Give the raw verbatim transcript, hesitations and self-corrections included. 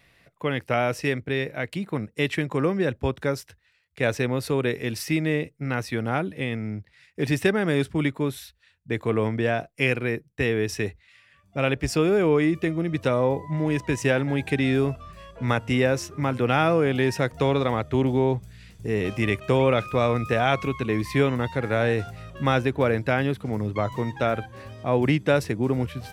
conectada siempre aquí con Hecho en Colombia, el podcast que hacemos sobre el cine nacional en el Sistema de Medios Públicos de Colombia, R T V C. Para el episodio de hoy tengo un invitado muy especial, muy querido, Matías Maldonado. Él es actor, dramaturgo, eh, director, ha actuado en teatro, televisión, una carrera de más de cuarenta años, como nos va a contar ahorita. Seguro muchos